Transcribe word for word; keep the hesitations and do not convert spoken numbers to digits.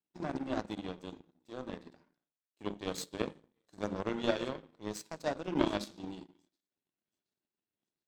하나님의 아들이거든 뛰어내리라. 기록되었으되 그가 너를 위하여 그의 사자들을 명하시리니